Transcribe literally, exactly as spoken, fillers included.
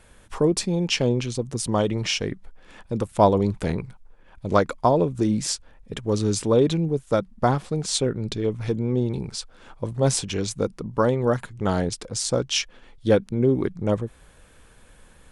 Protein changes of this mating sheep and the following thing, and like all of these, it was as laden with that baffling certainty of hidden meanings, of messages that the brain recognized as such, yet knew it never